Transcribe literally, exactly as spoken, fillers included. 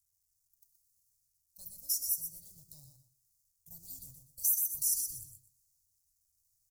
Podemos encender el motor. Ramiro, es imposible.